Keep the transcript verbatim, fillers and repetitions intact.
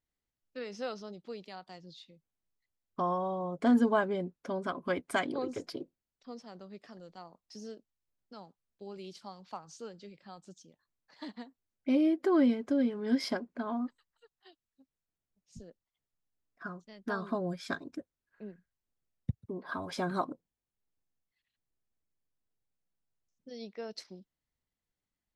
对，所以有时候你不一定要带出去，哦，但是外面通常会再有一通个镜。通常都会看得到，就是那种玻璃窗反射，你就可以看到自己了。诶，对耶，对耶，没有想到。是，好，现在到你，那换我想一个。嗯，嗯，好，我想好了。是一个图，